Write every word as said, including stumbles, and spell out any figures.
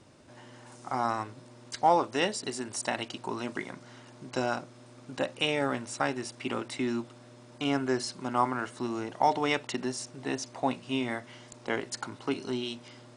Um, all of this is in static equilibrium. The, the air inside this pitot tube and this manometer fluid, all the way up to this, this point here, there it's completely